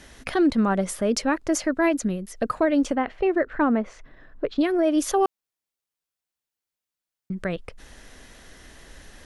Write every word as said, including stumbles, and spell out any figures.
come to Modestly to act as her bridesmaids, according to that favorite promise, which young ladies so often break.